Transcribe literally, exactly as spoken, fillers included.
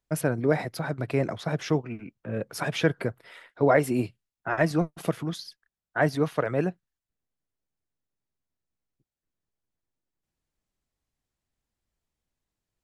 مثلا لواحد صاحب مكان او صاحب شغل، آه، صاحب شركه، هو عايز ايه؟ عايز يوفر فلوس، عايز يوفر عماله.